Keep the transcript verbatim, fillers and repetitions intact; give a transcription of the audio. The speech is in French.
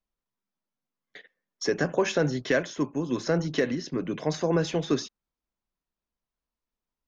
Cette approche syndicale s'oppose au syndicalisme de transformation sociale.